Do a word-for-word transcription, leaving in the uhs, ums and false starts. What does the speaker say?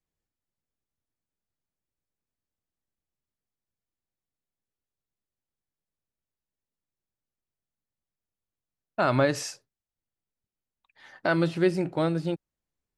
Ah, mas, ah, mas de vez em quando a gente